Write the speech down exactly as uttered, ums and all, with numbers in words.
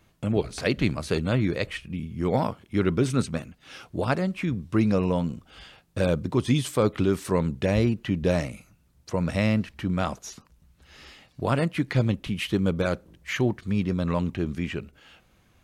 And well, I say to him, I say, no, you actually, you are. You're a businessman. Why don't you bring along, uh, because these folk live from day to day, from hand to mouth. Why don't you come and teach them about short, medium, and long-term vision?